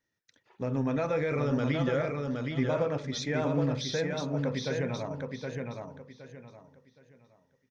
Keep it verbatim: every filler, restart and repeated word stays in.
L'anomenada Guerra de Melilla li va beneficiar amb un ascens a capità general.